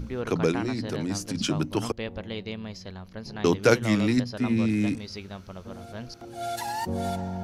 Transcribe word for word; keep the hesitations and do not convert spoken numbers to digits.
இப்படி ஒரு கட்டான சேலை தான் ஃப்ரெண்ட்ஸ் பார்க்க போறோம். பேப்பர்ல இதே மாதிரி செய்யலாம் ஃப்ரெண்ட்ஸ். நான் இந்த வீடியோல ஸ்பெஷலா மியூசிக் தான் பண்ண போறேன் ஃப்ரெண்ட்ஸ்.